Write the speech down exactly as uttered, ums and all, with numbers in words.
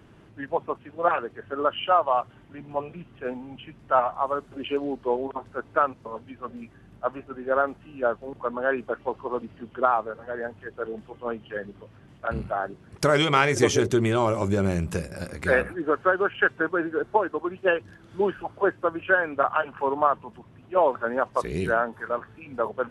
vi posso assicurare che se lasciava l'immondizia in città avrebbe ricevuto un altrettanto avviso di, avviso di garanzia, comunque magari per qualcosa di più grave, magari anche per un problema igienico sanitario. Tra le due mani si è scelto il minore, ovviamente. Eh, eh, dico, tra le due scelte, poi, poi dopodiché lui su questa vicenda ha informato tutti gli organi, a partire sì. anche dal sindaco, per